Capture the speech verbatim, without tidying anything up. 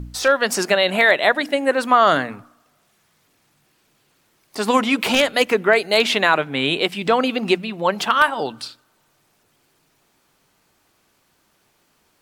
servants is going to inherit everything that is mine. He says, Lord, you can't make a great nation out of me if you don't even give me one child.